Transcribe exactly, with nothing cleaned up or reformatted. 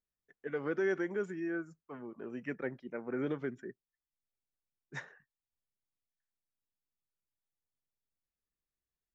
El objeto que tengo sí es común, así que tranquila, por eso lo pensé.